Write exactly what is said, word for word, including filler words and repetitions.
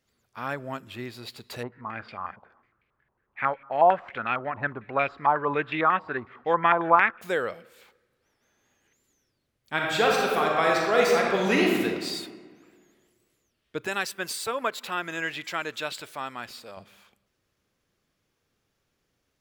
I want Jesus to take my side. How often I want him to bless my religiosity or my lack thereof. I'm justified by his grace. I believe this. But then I spend so much time and energy trying to justify myself.